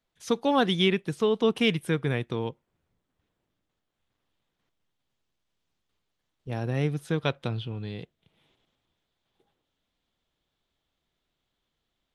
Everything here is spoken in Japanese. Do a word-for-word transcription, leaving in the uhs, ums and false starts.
そこまで言えるって相当経理強くないと。いや、だいぶ強かったんでしょうね。